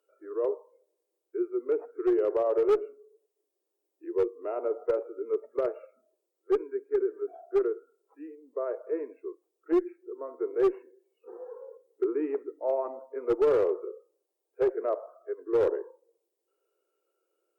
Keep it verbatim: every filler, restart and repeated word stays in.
he wrote, is the mystery of our religion. He was manifested in the flesh, vindicated in the spirit, seen by angels, preached among the nations, believed on in the world, taken up in glory.